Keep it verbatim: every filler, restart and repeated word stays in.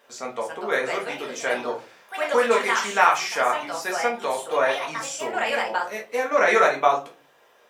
sessantotto, lui ha esordito dicendo quello, quello che ci lascia il sessantotto è il sogno, e allora io la ribalto. E, e allora io la ribalto.